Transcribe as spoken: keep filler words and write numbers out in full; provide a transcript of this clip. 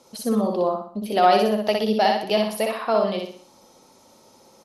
نفس الموضوع، أنتِ لو عايزة تتجهي بقى اتجاه صحة ونت